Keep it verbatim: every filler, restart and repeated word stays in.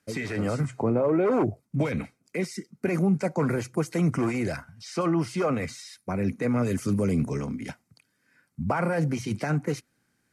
Sí, señor. Con la W. Bueno, es pregunta con respuesta incluida. Soluciones para el tema del fútbol en Colombia. Barras visitantes